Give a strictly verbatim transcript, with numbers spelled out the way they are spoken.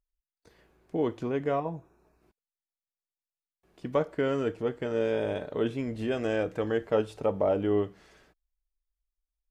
Pô, que legal. Que bacana, que bacana. É, hoje em dia, né, até o mercado de trabalho